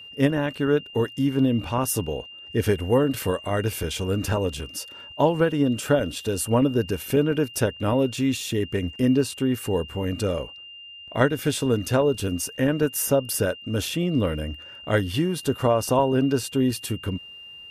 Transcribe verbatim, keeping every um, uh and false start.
inaccurate, or even impossible if it weren't for artificial intelligence, already entrenched as one of the definitive technologies shaping Industry four point oh. Artificial intelligence and its subset, machine learning, are used across all industries to complete